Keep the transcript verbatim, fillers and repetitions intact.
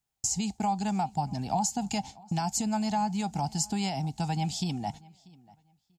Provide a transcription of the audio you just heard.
svih programa podneli ostavke, nacionalni radio protestuje emitovanjem himne.